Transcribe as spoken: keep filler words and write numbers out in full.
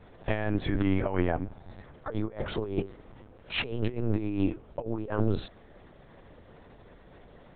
and to the O E M. Are you actually changing the O E M's